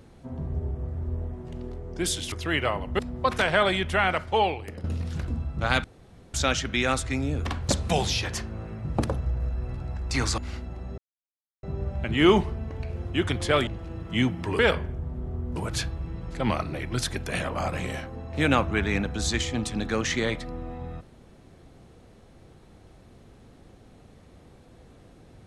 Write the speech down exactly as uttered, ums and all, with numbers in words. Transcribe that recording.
This is a three dollar bill. What the hell are you trying to pull here? Perhaps I should be asking you. It's bullshit. Deals on. And you? You can tell you, you blew Bill. Do it. Come on, Nate, let's get the hell out of here. You're not really in a position to negotiate.